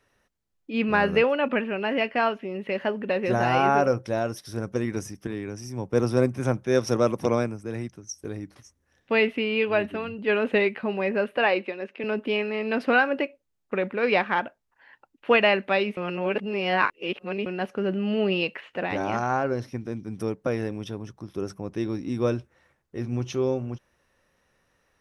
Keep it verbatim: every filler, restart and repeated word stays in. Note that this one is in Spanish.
Y la más de verdad. una persona se ha quedado sin cejas gracias a eso. Claro, claro, es que suena peligroso, peligrosísimo, pero suena interesante de observarlo por lo menos, de lejitos, de lejitos. Pues sí, Muy igual bien. son, yo no sé, como esas tradiciones que uno tiene, no solamente, por ejemplo, viajar fuera del país, o no, ni edad, eh, son unas cosas muy extrañas. Claro, es que en, en- en todo el país hay muchas, muchas culturas, como te digo, igual es mucho, mucho